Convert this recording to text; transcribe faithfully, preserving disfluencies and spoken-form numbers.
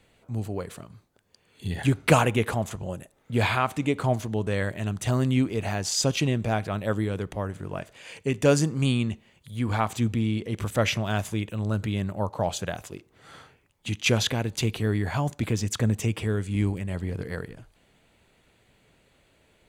move away from. Yeah. You got to get comfortable in it. You have to get comfortable there. And I'm telling you, it has such an impact on every other part of your life. It doesn't mean you have to be a professional athlete, an Olympian, or a CrossFit athlete. You just got to take care of your health because it's going to take care of you in every other area.